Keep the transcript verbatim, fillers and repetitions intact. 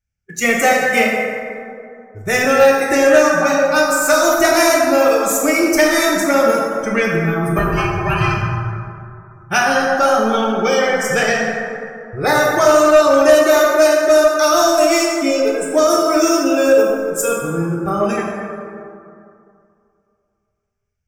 the chance I get, then I let it away. I'm so down low, sweet times run to rhythm I was burning right. I follow where it's there, life won't hold and I read, but all it's given is one room little, suffering upon it.